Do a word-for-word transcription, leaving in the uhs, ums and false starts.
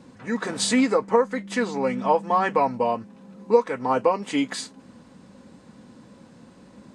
You can see the perfect chiseling of my bum bum. Look at my bum cheeks.